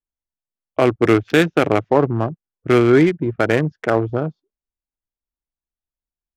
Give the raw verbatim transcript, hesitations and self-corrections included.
El procés de reforma produí diferents causes.